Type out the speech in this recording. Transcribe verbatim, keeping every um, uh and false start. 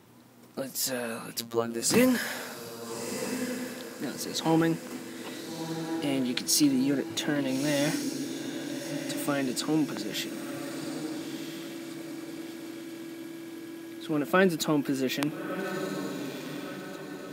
Let's uh, let's plug this in. Now it says homing, and you can see the unit turning there to find its home position. So when it finds its home position,